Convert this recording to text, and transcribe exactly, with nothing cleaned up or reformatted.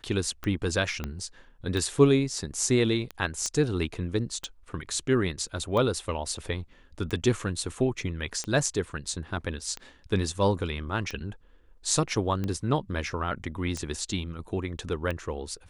meticulous prepossessions, and is fully, sincerely, and steadily convinced, from experience as well as philosophy, that the difference of fortune makes less difference in happiness than is vulgarly imagined, such a one does not measure out degrees of esteem according to the rent rolls of